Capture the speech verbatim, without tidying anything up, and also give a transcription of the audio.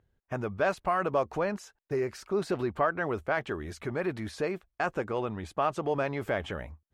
And the best part about Quince, they exclusively partner with factories committed to safe, ethical, and responsible manufacturing.